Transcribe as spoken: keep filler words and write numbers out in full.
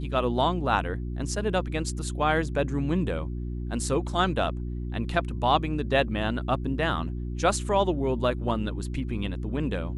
He got a long ladder and set it up against the squire's bedroom window, and so climbed up and kept bobbing the dead man up and down, just for all the world like one that was peeping in at the window.